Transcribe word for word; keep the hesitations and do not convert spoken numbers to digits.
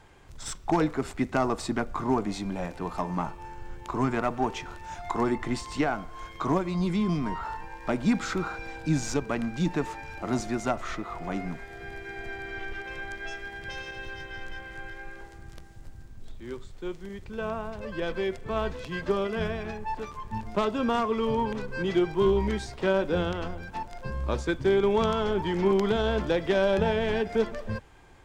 Сколько впитала в себя крови земля этого холма. Крови рабочих, крови крестьян, крови невинных, погибших из-за бандитов, развязавших войну. Sur ce but-là, il n'y avait pas de gigolette, pas de marlot, ni de beau muscadin. Ah, c'était loin du moulin de la galette.